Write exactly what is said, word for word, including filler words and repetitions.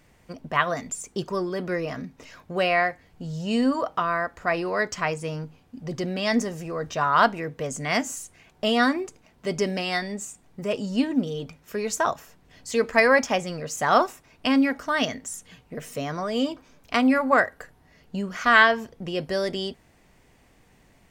balance, equilibrium, where you are prioritizing the demands of your job, your business, and the demands that you need for yourself. So you're prioritizing yourself and your clients, your family, and your work. You have the ability